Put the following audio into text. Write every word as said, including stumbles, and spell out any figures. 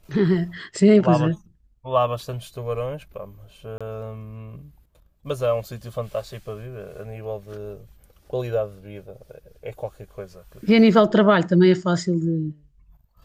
Sim, Lá, pois é. bas- lá há bastantes tubarões, pá, mas, hum, mas é um sítio fantástico para viver, a nível de qualidade de vida, é é qualquer coisa. E a nível de trabalho também é fácil de.